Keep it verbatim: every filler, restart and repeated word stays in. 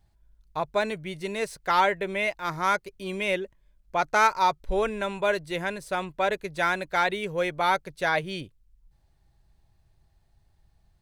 अपन business कार्डमे अहाँक email, पता आ फोन नम्बर जेहन सम्पर्क जानकारी होयबाक चाही।